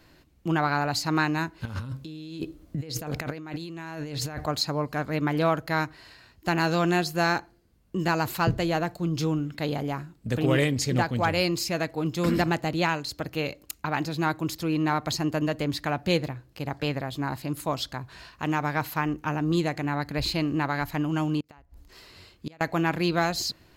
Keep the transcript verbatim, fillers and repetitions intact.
una vegada a la setmana uh-huh. i des del carrer Marina, des de qualsevol carrer Mallorca, te n'adones de, de la falta ja de conjunt que hi ha allà. De Primer, coherència, no de conjunt. De coherència, de conjunt, de materials, perquè abans es anava construint, anava passant tant de temps que la pedra, que era pedra, es anava fent fosca, anava agafant, a la mida que anava creixent, anava agafant una unitat. I ara quan arribes